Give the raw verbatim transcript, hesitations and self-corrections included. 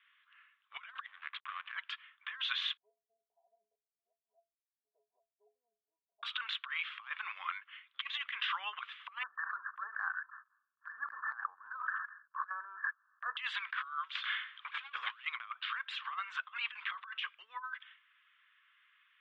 Whatever your next project, there's a Custom Spray five in one gives you control with five different spray patterns, so you can tackle nooks, crannies, edges, and curves without worrying about drips, runs, uneven coverage, or